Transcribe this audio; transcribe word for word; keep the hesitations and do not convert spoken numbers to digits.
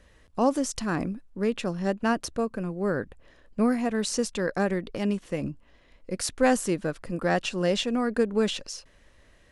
All this time Rachel had not spoken a word, nor had her sister uttered anything expressive of congratulation or good wishes.